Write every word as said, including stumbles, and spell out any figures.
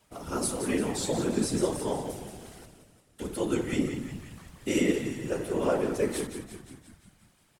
rassembler l'ensemble de ses enfants autour de lui et la Torah, le texte